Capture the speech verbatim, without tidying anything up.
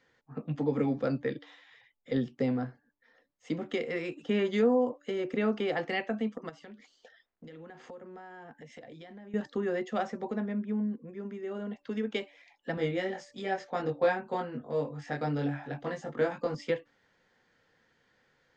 un poco preocupante el, el tema. Sí, porque eh, que yo eh, creo que al tener tanta información, de alguna forma, o sea, ya han habido estudios. De hecho, hace poco también vi un, vi un video de un estudio que la mayoría de las I As cuando juegan con, o, o sea, cuando las, las pones a pruebas con ciertos